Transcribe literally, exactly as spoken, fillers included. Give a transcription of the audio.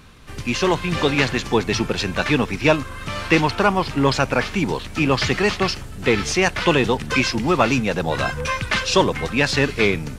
Y solo cinco días después de su presentación oficial, te mostramos los atractivos y los secretos del SEAT Toledo y su nueva línea de moda. Solo podía ser en